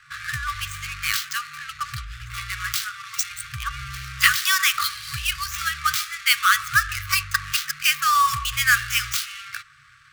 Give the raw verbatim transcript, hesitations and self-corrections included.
별로 있을 때였죠. 홀로감도 보이는 데 마지막으로 보시겠어요? 작년에 거의 우승할 뻔했는데 마지막에 살짝 삐끗해서 미네 남태우 씨